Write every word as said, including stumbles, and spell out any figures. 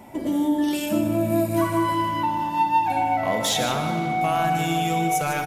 好想把你拥在